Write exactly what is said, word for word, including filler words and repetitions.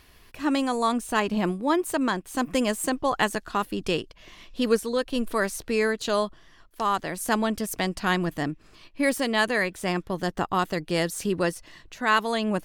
coming alongside him once a month, something as simple as a coffee date. He was looking for a spiritual father, someone to spend time with him. Here's another example that the author gives. He was traveling with